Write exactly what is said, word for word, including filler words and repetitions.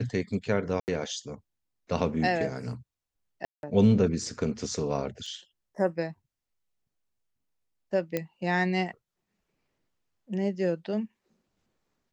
tekniker daha yaşlı. Daha büyük Evet. yani. Evet. Onun da bir sıkıntısı vardır. Tabii. Tabii. Yani ne diyordum?